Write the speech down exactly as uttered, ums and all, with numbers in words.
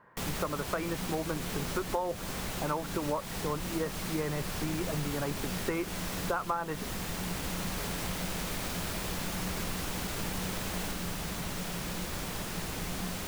in some of the finest moments in football, and also works on E S P N S three in the United States. That man is